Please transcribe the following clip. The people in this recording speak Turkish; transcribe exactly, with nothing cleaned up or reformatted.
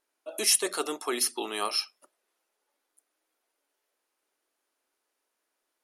Üç de kadın polis bulunuyor.